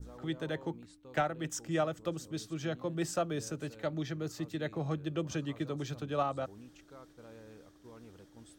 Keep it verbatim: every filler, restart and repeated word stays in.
takový ten jako karmický, ale v tom smyslu, že jako my sami se teďka můžeme cítit jako hodně dobře díky tomu, že to děláme.